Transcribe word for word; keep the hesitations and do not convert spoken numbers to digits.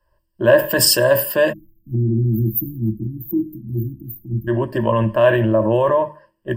La F S F è un'organizzazione non profit basata su contributi volontari in lavoro,